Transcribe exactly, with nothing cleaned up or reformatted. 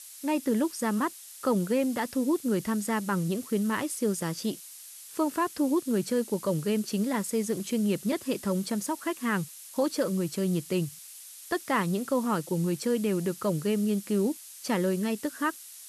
Ngay từ lúc ra mắt, cổng game đã thu hút người tham gia bằng những khuyến mãi siêu giá trị. Phương pháp thu hút người chơi của cổng game chính là xây dựng chuyên nghiệp nhất hệ thống chăm sóc khách hàng, hỗ trợ người chơi nhiệt tình. Tất cả những câu hỏi của người chơi đều được cổng game nghiên cứu, trả lời ngay tức khắc.